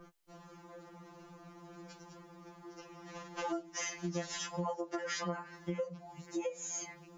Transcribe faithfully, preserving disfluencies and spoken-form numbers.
Я в школу пришла, любуйтесь.